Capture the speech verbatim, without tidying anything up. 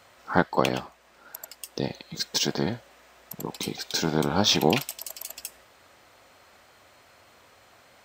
할 거예요. 네, 익스트루드 이렇게 익스트루드를 하시고